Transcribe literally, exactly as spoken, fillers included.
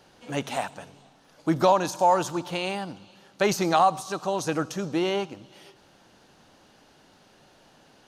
make happen. We've gone as far as we can, facing obstacles that are too big. And